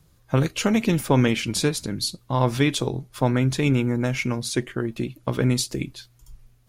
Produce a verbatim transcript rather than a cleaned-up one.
Electronic information systems are vital for maintaining the national security of any state.